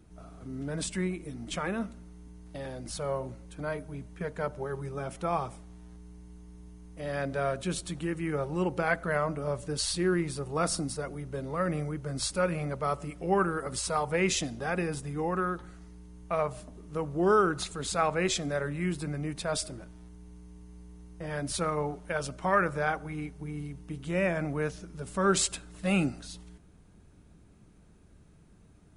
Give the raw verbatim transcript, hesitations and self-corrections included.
uh, ministry in China. And so tonight we pick up where we left off. And uh, just to give you a little background of this series of lessons that we've been learning, we've been studying about the order of salvation. That is the order of the words for salvation that are used in the New Testament. And so as a part of that, we, we began with the first things.